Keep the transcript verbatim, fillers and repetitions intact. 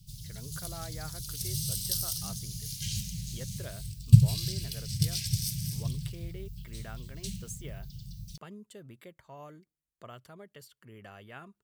शृङ्खलायाः कृते सज्जः आसीत्, यत्र बाम्बेनगरस्य वङ्खेडे क्रीडाङ्गणे तस्य पञ्चविकेट् हाल् प्रथमटेस्ट्क्रीडायां